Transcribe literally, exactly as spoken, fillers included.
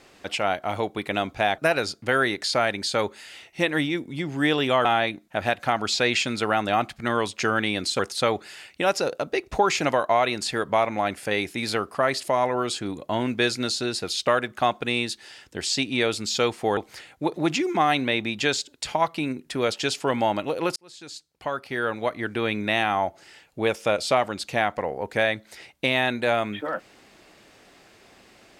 which I, I hope we can unpack. That is very exciting. So, Henry, you you really are, I have had conversations around the entrepreneurial journey and so forth. So, you know, that's a, a big portion of our audience here at Bottom Line Faith. These are Christ followers who own businesses, have started companies, they're C E Os and so forth. W- would you mind maybe just talking to us just for a moment? Let's, let's just park here on what you're doing now with uh, Sovereign's Capital, okay? And um, sure.